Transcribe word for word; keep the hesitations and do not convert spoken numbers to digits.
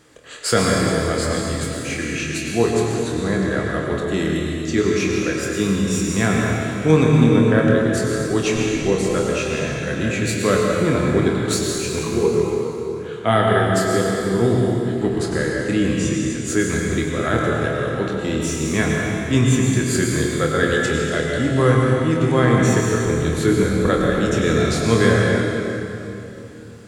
Самое безопасное действующее вещество, используемое для обработки вегетирующих растений семян. Он не накапливается в почве, его остаточное количество не находит источных водов. Агроэксперт ГРУ выпускает три инсектицидных препарата для обработки семян: инсектицидный протравитель Акиба и два инсектофунгицидных протравителя на основе